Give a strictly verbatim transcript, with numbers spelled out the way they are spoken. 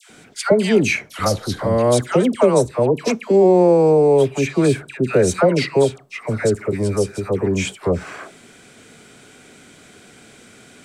Сергей, здравствуйте. А скажите, пожалуйста, а вот то, что случилось в Китае, саммит ШОС, Шанхайской организации сотрудничества,